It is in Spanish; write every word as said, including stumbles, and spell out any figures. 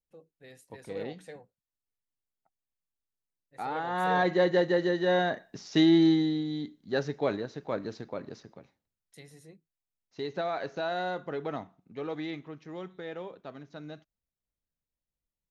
de, de Ok. eso de boxeo. Eso de Ah, boxeo. ya, ya, ya, ya, ya. Sí, ya sé cuál, ya sé cuál, ya sé cuál, ya sé cuál. Sí, sí, sí. Sí, estaba, está, pero bueno, yo lo vi en Crunchyroll, pero también está en Netflix.